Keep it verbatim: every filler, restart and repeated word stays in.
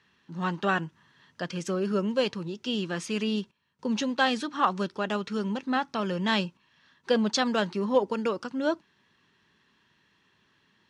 Hoàn toàn. Cả thế giới hướng về Thổ Nhĩ Kỳ và Syria, cùng chung tay giúp họ vượt qua đau thương mất mát to lớn này. Gần một trăm đoàn cứu hộ quân đội các nước